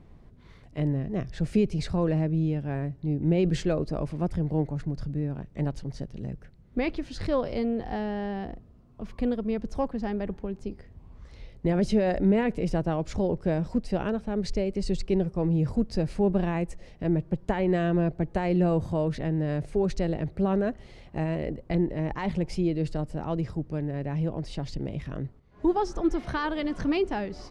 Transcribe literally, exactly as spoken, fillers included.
En uh, nou, zo'n veertien scholen hebben hier uh, nu mee besloten over wat er in Bronkhorst moet gebeuren. En dat is ontzettend leuk. Merk je verschil in uh, of kinderen meer betrokken zijn bij de politiek? Nou, wat je merkt is dat daar op school ook uh, goed veel aandacht aan besteed is. Dus de kinderen komen hier goed uh, voorbereid uh, met partijnamen, partijlogo's en uh, voorstellen en plannen. Uh, en uh, eigenlijk zie je dus dat uh, al die groepen uh, daar heel enthousiast in meegaan. Hoe was het om te vergaderen in het gemeentehuis?